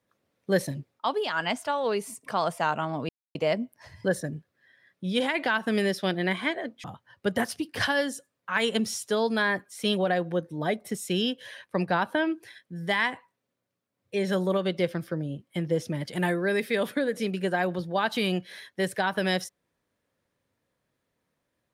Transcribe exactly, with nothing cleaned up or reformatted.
Listen. I'll be honest. I'll always call us out on what we did. Listen. You had Gotham in this one, and I had a draw. But that's because I am still not seeing what I would like to see from Gotham. That is a little bit different for me in this match. And I really feel for the team because I was watching this Gotham F C